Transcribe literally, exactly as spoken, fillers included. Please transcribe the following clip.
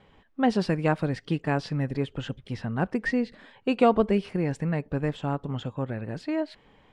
μέσα σε διάφορες κίκα συνεδρίες προσωπικής ανάπτυξης ή και όποτε έχει χρειαστεί να εκπαιδεύσω άτομο σε χώρο εργασίας,